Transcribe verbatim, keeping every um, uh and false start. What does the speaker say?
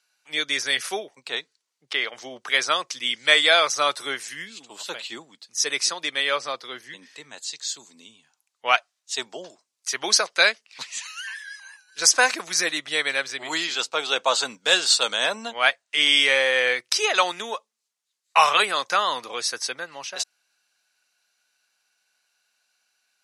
Venir des infos. OK. OK, on vous présente les meilleures entrevues. Je trouve enfin, ça cute. Une sélection des meilleures entrevues. Une thématique souvenir. Ouais. C'est beau. C'est beau, certain. J'espère que vous allez bien, mesdames et messieurs. Oui, j'espère que vous avez passé une belle semaine. Ouais. Et euh, qui allons-nous réentendre cette semaine, mon cher?